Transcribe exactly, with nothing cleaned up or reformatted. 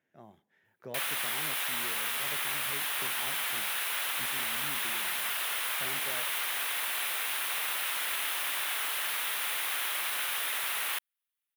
og gå op til faren og sige, øh, jeg vil gerne have den ej, som ligesom er min del af Fanboy.